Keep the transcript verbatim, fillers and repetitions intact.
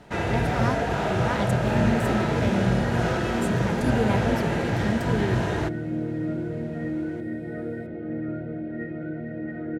นะคะหรือว่าอาจจะเป็นลักษณะเป็นสถานที่ดูแลผู้สูงอายุค้างคืน